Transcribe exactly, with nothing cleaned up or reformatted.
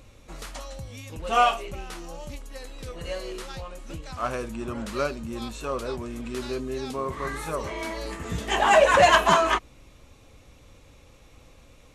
Whatever it is, whatever you want to be. I had to get them black to get in the show. That way you can give them any motherfucking show.